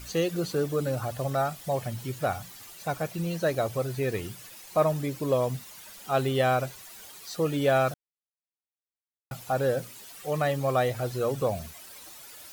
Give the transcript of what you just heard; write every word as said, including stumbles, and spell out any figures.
से गोसो बोनो हाथावना मावथांखिफ्रा साखाथिनि जायगाफोर जेरै पारम्बिकुलम, आलियार, शोलियार आरो अनायमलाई हाजोआव दं।